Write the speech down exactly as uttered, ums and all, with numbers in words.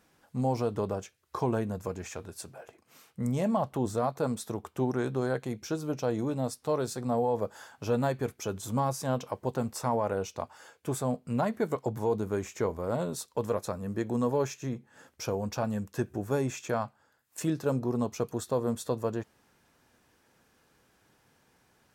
może dodać kolejne dwadzieścia decybeli. Nie ma tu zatem struktury, do jakiej przyzwyczaiły nas tory sygnałowe, że najpierw przedwzmacniacz, a potem cała reszta. Tu są najpierw obwody wejściowe z odwracaniem biegunowości, przełączaniem typu wejścia, filtrem górnoprzepustowym sto dwadzieścia